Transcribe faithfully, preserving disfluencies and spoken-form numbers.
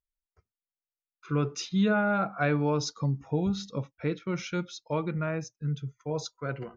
Flotilla I was composed of patrol ships organized into four squadrons.